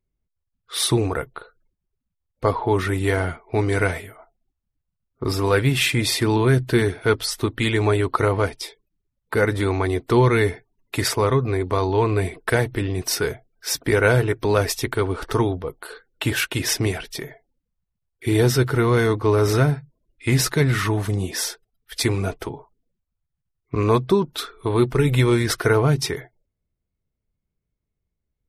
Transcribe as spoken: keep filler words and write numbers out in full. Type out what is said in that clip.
Сумрак. Похоже, я умираю. Зловещие силуэты обступили мою кровать. Кардиомониторы, кислородные баллоны, капельницы, спирали пластиковых трубок, кишки смерти. Я закрываю глаза и скольжу вниз, в темноту. Но тут, выпрыгивая из кровати,